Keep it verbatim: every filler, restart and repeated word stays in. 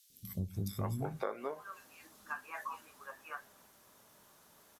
Apuntando. Cambiar configuración.